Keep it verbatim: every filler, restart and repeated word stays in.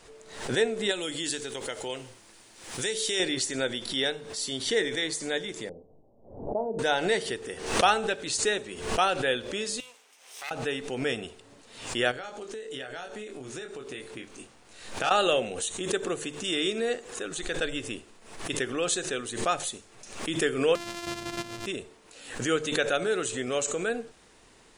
Δεν διαλογίζεται το κακόν, δεν χαίρει στην αδικίαν, συγχαίρει δε στην αλήθεια. Πάντα ανέχεται, πάντα πιστεύει, πάντα ελπίζει, πάντα υπομένει. Η, αγάποτε, η αγάπη ουδέποτε εκπίπτει. Τα άλλα όμως, είτε προφητεία είναι, θέλουν να καταργηθεί, είτε γλώσσε θέλουν να πάυσει, είτε γνώση, διότι κατά μέρος γινώσκομεν,